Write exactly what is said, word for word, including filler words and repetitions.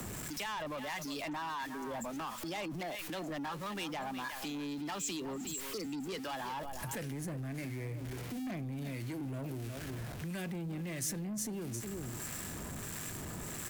ကြားရပေါ့ဗျာဒီအနာလူရပေါ့နော်ရိုက်နဲ့လုံးပြီးနောက်ဆုံးပေးကြတာမှဒီနောက်စီကိုပြစ်ပြစ်သွားတာအသက်၄၅နှစ်ရွယ်ဦးနိုင်လင်းရဲ့ရုပ်လောင်းကိုလူနာတင်ရင်နဲ့စလင်းစီးရုံ